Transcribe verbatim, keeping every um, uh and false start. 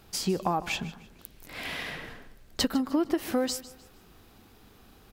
C option. To conclude the first